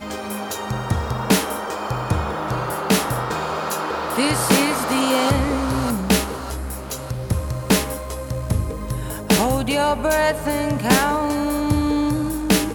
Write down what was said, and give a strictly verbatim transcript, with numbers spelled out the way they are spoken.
This is the end. Hold your breath and count